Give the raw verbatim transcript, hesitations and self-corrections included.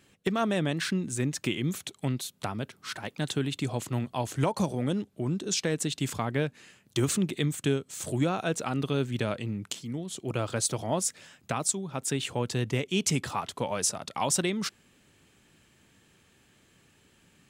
Immer mehr Menschen sind geimpft und damit steigt natürlich die Hoffnung auf Lockerungen und es stellt sich die Frage, dürfen Geimpfte früher als andere wieder in Kinos oder Restaurants? Dazu hat sich heute der Ethikrat geäußert. Außerdem